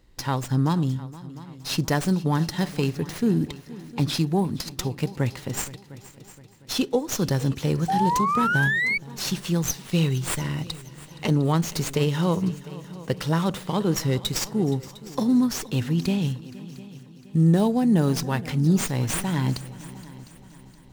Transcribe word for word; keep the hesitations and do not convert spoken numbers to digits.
tells her mummy she doesn't want her favorite food and she won't talk at breakfast. She also doesn't play with her little brother. She feels very sad and wants to stay home. The cloud follows her to school almost every day. No one knows why Khanyisa is sad.